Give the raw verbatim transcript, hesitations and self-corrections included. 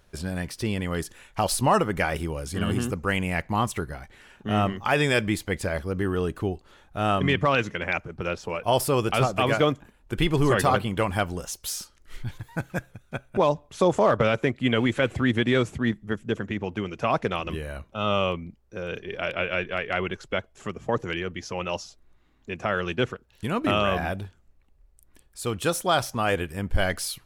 in N X T anyways, how smart of a guy he was. You know, mm-hmm. he's the brainiac monster guy. Mm-hmm. Um, I think that'd be spectacular. That'd be really cool. Um, I mean, it probably isn't going to happen, but that's what. Also, the, I was, the, I was guy, going, the people who sorry, are talking don't have lisps. Well, so far, but I think, you know, we've had three videos, three different people doing the talking on them. Yeah. Um. Uh, I, I I would expect for the fourth video to be someone else entirely different. You know, it'd be um, rad. So just last night at Impact's